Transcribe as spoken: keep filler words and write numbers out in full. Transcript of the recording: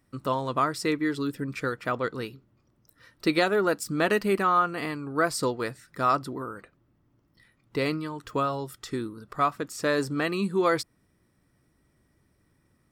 Menthol of Our Savior's Lutheran Church, Albert Lea. Together let's meditate on and wrestle with God's Word. Daniel twelve two. The prophet says, "Many who are